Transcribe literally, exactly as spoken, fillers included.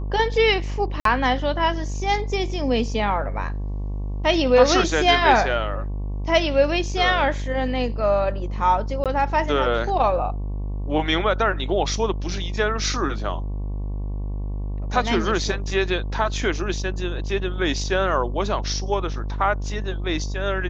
根据复盘来说，他是先接近魏仙儿的吧？他以为魏仙儿，他以为魏仙儿是那个李桃，结果他发现他错了。我明白，但是你跟我说的不是一件事情。他确实是先接近，他确实是先接接近魏仙儿。我想说的是，他接近魏仙儿这